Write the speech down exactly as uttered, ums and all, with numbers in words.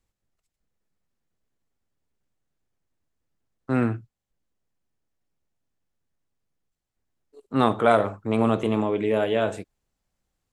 Mm, no, claro, ninguno tiene movilidad ya, así.